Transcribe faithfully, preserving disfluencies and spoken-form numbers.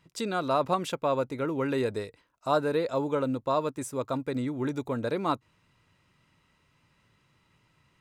ಹೆಚ್ಚಿನ ಲಾಭಾಂಶ ಪಾವತಿಗಳು ಒಳ್ಳೆಯದೇ, ಆದರೆ ಅವುಗಳನ್ನು ಪಾವತಿಸುವ ಕಂಪನಿಯು ಉಳಿದುಕೊಂಡರೆ ಮಾತ್ರ.